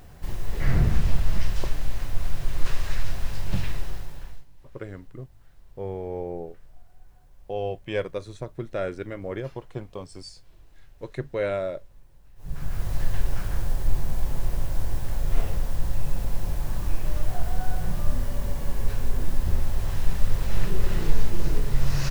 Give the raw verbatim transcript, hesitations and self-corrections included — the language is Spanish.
Por ejemplo, o, o pierda sus facultades de memoria porque entonces, o que pueda,